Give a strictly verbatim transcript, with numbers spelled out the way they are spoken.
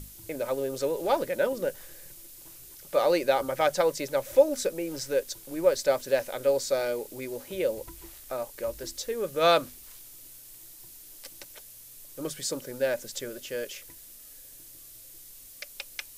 Even though Halloween was a little while ago now, wasn't it? But I'll eat that. My vitality is now full, so it means that we won't starve to death, and also we will heal. Oh, God, there's two of them. There must be something there if there's two at the church.